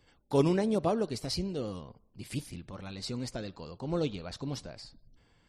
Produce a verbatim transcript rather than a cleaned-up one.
Con un año, Pablo, que está siendo difícil por la lesión esta del codo. ¿Cómo lo llevas? ¿Cómo estás?